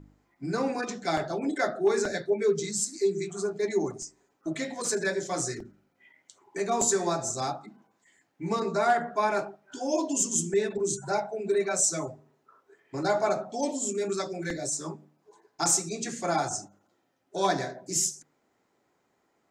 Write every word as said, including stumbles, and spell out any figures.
Não mande carta. A única coisa é, como eu disse em vídeos anteriores. O que, que você deve fazer? Pegar o seu WhatsApp, mandar para todos os membros da congregação. Mandar para todos os membros da congregação a seguinte frase. Olha,